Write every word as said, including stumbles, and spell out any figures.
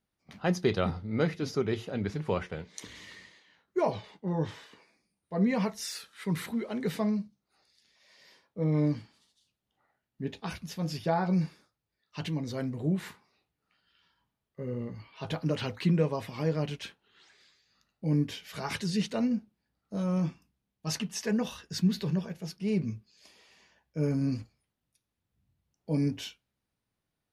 Heinz-Peter, möchtest du dich ein bisschen vorstellen? Ja, äh, bei mir hat es schon früh angefangen. Äh, mit achtundzwanzig Jahren hatte man seinen Beruf, äh, hatte anderthalb Kinder, war verheiratet und fragte sich dann, äh, was gibt es denn noch? Es muss doch noch etwas geben. Ähm, und